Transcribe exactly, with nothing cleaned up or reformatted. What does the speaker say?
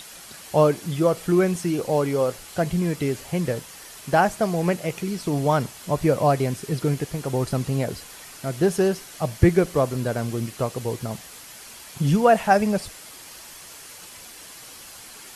or your fluency or your continuity is hindered, that's the moment at least one of your audience is going to think about something else. Now this is a bigger problem that I'm going to talk about now. You are having a